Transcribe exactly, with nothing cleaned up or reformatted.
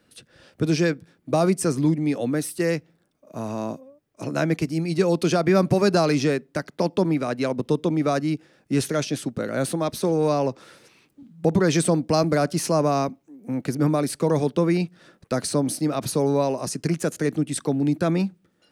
Pretože baviť sa s ľuďmi o meste, a, ale najmä keď im ide o to, že aby vám povedali, že tak toto mi vadí, alebo toto mi vadí, je strašne super. A ja som absolvoval, poprvé, že som plán Bratislava, keď sme ho mali skoro hotový, tak som s ním absolvoval asi tridsať stretnutí s komunitami.